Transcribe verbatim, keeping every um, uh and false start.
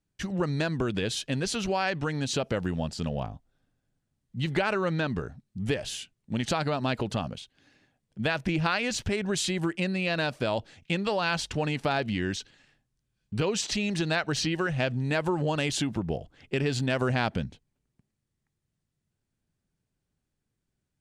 to remember this, and this is why I bring this up every once in a while. You've got to remember this when you talk about Michael Thomas, that the highest paid receiver in the N F L in the last twenty-five years, those teams and that receiver have never won a Super Bowl. It has never happened.